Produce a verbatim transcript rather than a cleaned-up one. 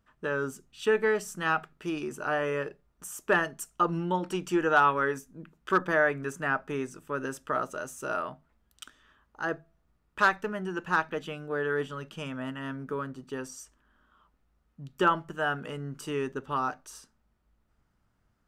Those sugar snap peas. I spent a multitude of hours preparing the snap peas for this process, so I packed them into the packaging where it originally came in, and I'm going to just dump them into the pot.